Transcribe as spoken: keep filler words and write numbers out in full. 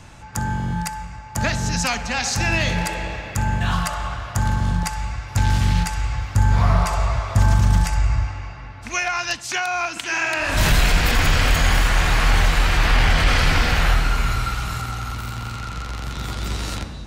This is our destiny! No! We are the chosen!